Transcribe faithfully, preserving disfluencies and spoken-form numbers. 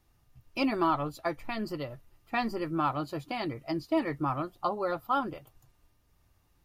Inner models are transitive, transitive models are standard, and standard models are well-founded.